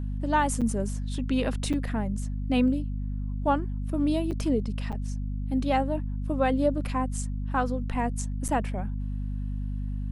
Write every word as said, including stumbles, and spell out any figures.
The licenses should be of two kinds, namely, one for mere utility cats, and the other for valuable cats, household pets, et cetera.